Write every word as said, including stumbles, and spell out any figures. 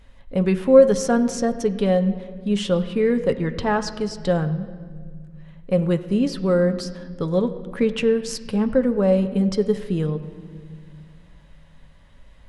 And before the sun sets again, you shall hear that your task is done." And with these words, the little creature scampered away into the field.